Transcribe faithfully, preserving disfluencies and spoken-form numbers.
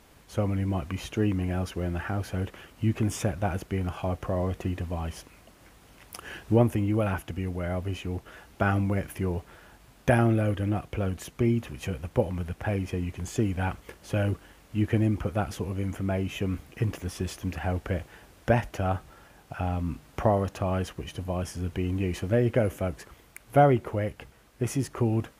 someone who might be streaming elsewhere in the household, you can set that as being a high priority device. The one thing you will have to be aware of is your bandwidth, your download and upload speeds, which are at the bottom of the page here. You can see that, so you can input that sort of information into the system to help it better um, prioritize which devices are being used. So there you go, folks, very quick. This is called